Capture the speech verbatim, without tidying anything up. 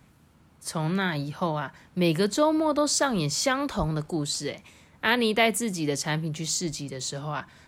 从那以后啊，每个周末都上演相同的故事。诶安妮带自己的产品去市集的时候啊，